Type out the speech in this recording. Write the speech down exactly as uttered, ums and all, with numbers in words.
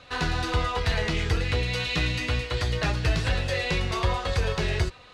How can you believe that there's anything more to this?